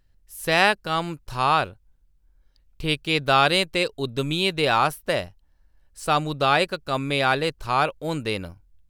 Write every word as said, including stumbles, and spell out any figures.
सह-कम्म थाह्‌र ठेकेदारें ते उद्यमियें दे आस्तै सामुदायक कम्में आह्‌ले थाह्‌र होंदे न।